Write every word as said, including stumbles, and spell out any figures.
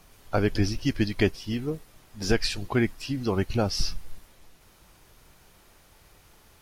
Avec les équipes éducatives, des actions collectives dans les classes.